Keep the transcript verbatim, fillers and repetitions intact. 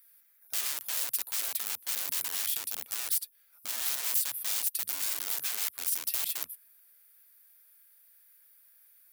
At that point, according to reporting by the Washington Post, Lamar also filed to demand local representation.